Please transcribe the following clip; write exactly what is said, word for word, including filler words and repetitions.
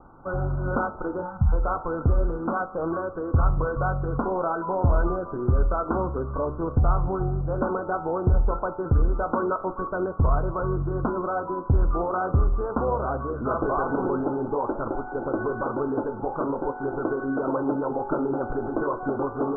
Этапы делия, семь лет, и как бы до сих пор альбома нет. И это глушит прочь уставу, и делим мы довольны, что потяжи довольно упитанных сваривает дебил. Ради чего, ради чего, ради забавы. Не доктор, пусть этот выбор вылезет боком, но после зазерия мания лока меня приведет. Не возле